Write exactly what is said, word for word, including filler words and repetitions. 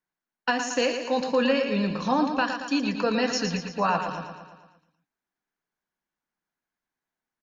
Aceh contrôlait une grande partie du commerce du poivre.